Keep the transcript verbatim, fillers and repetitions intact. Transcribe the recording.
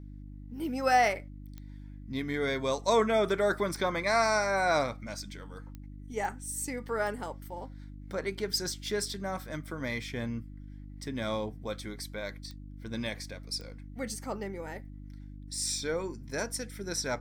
Nimue! Nimue will, oh no, the Dark One's coming, ah! Message over. Yeah, super unhelpful. But it gives us just enough information to know what to expect for the next episode. Which is called Nimue. So, that's it for this episode.